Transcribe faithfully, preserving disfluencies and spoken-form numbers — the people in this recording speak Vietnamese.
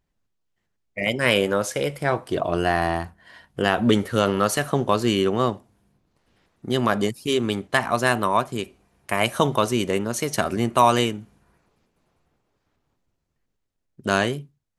Cái này nó sẽ theo kiểu là là bình thường nó sẽ không có gì đúng không? Nhưng mà đến khi mình tạo ra nó thì cái không có gì đấy nó sẽ trở nên to lên. Đấy.